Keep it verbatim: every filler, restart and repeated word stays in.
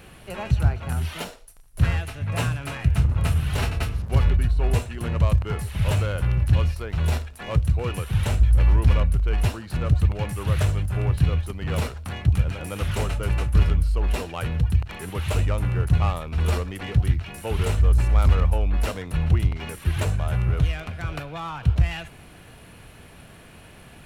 Yeah, that's right, Counselor. That's the dynamite. What could be so appealing about this? A bed, a sink, a toilet, and room enough to take three steps in one direction and four steps in the other. And, and then, of course, there's the prison social life, in which the younger cons are immediately voted the slammer homecoming queen, if you get my drift. Here come the ward, pass.